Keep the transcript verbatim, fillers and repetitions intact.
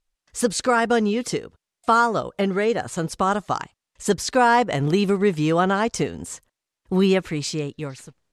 Subscribe on YouTube. Follow and rate us on Spotify. Subscribe and leave a review on iTunes. We appreciate your support.